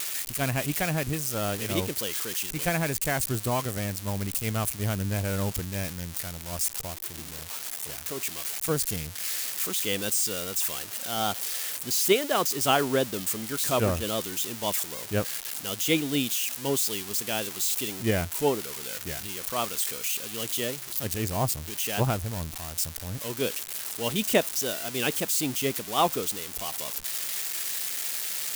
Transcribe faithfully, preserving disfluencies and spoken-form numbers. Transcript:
He kind of had he kind of had his uh, you Maybe know he can play cricket. He kind of had his Casper's Doggervans moment. He came out from behind the net, had an open net, and then kind of lost the puck. And, uh, yeah, coach him up. First game. First game. That's uh, that's fine. Uh, the standouts, as I read them from your coverage sure. and others in Buffalo. Yep. Now Jay Leach mostly was the guy that was getting yeah. quoted over there. Yeah. The uh, Providence coach. Uh, you like Jay? Oh, Jay's awesome. Good chat. We'll have him on the pod at some point. Oh, good. Well, he kept. Uh, I mean, I kept seeing Jacob Lauko's name pop up.